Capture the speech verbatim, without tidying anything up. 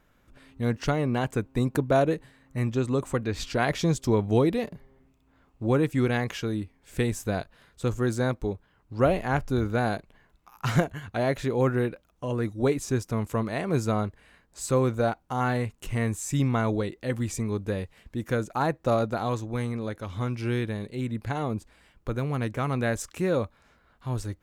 you know, trying not to think about it and just look for distractions to avoid it, what if you would actually face that? So, for example, right after that, I actually ordered a like weight system from Amazon so that I can see my weight every single day, because I thought that I was weighing like one hundred eighty pounds. But then when I got on that scale, I was like,